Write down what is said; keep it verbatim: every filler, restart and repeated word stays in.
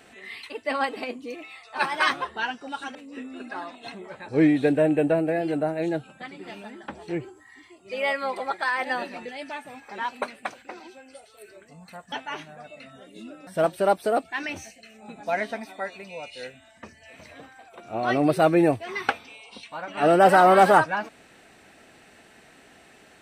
Ito madaji. Parang kumakagat. Uy, dandahan, dandahan, dandahan, dandahan kayo na. Uy. Tingnan mo, kumakaano. Sarap, sarap, sarap. Tamis. Para siyang sparkling water. Oh, anong masabi nyo? Ano lasa, ano lasa?